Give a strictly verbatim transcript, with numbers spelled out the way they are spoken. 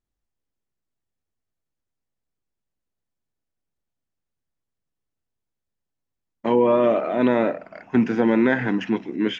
هو انا كنت اتمناها، مش مت... مش